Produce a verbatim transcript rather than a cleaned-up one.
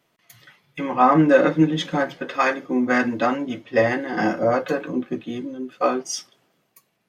Im Rahmen der Öffentlichkeitsbeteiligung werden dann die Pläne erörtert und ggf.